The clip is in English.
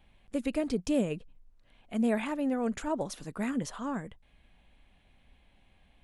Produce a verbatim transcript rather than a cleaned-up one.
They've begun to dig, and they are having their own troubles, for the ground is hard.